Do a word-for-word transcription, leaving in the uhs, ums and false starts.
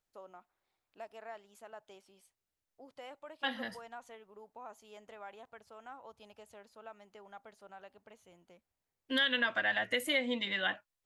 persona la que realiza la tesis. ¿Ustedes, por ejemplo, Ajá. pueden hacer grupos así entre varias personas o tiene que ser solamente una persona la que presente? No, no, no, para la tesis es individual.